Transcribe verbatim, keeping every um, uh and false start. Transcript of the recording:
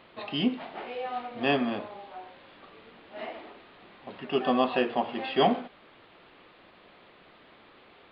Ski, même a plutôt tendance à être en flexion.